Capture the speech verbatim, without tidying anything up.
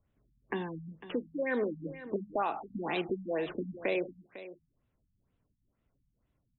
um, to share me your thoughts, and ideas, and faith.